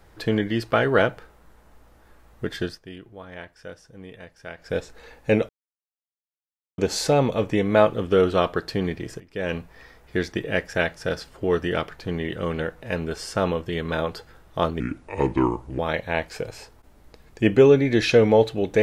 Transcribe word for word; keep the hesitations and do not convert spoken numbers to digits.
opportunities by rep, which is the y-axis and the x-axis, and the sum of the amount of those opportunities. Again, here's the x-axis for the opportunity owner and the sum of the amount on the other y-axis. The ability to show multiple data